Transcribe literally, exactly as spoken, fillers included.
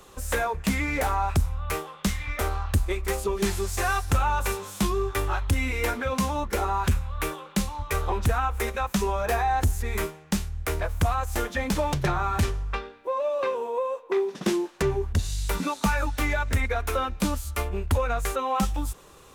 céu que há, entre sorrisos e abraços, aqui é meu lugar, onde a vida floresce, é fácil de encontrar. Oh, oh, oh, oh, oh. No bairro que abriga tantos, um coração a buscar.